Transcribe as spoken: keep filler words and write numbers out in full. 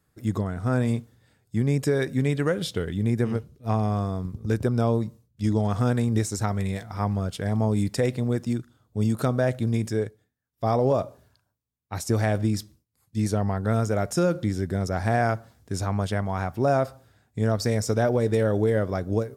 you're going hunting, you need to you need to register. You need to um, let them know you're going hunting. This is how many how much ammo you taking with you. When you come back, you need to follow up. I still have these. These are my guns that I took. These are guns I have. This is how much ammo I have left. You know what I'm saying? So that way they're aware of like what